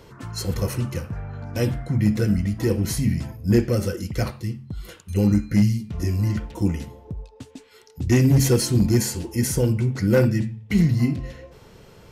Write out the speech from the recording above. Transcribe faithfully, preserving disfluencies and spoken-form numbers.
centrafricain. Un coup d'état militaire ou civil n'est pas à écarter dans le pays des mille collines. Denis Sassou Nguesso est sans doute l'un des piliers